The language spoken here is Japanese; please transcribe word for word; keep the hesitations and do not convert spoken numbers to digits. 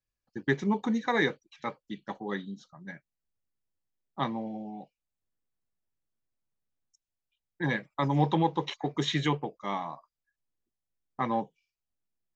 で別の国からやってきたって言った方がいいんですかね。あの、ね、あの、もともと帰国子女とか、あの、